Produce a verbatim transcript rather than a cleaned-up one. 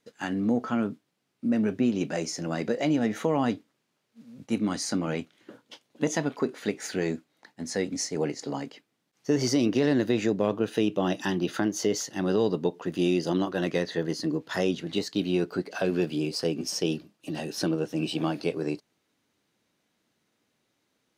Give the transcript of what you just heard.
and more kind of memorabilia based in a way. But anyway, before I give my summary, let's have a quick flick through and so you can see what it's like. So this is Ian Gillan, a visual biography by Andy Francis, and with all the book reviews, I'm not going to go through every single page, but just give you a quick overview so you can see, you know, some of the things you might get with it.